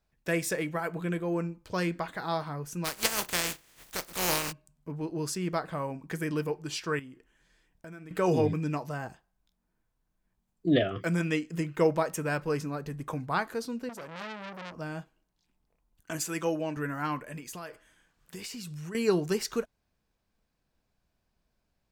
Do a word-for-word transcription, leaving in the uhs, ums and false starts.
they say, right, we're going to go and play back at our house. And like, yeah, okay, go, go on. We'll, we'll see you back home, because they live up the street. And then they go home mm. and they're not there. No. And then they, they go back to their place and like, did they come back or something? It's like, no, no, they're not there. And so they go wandering around, and it's like, this is real. This could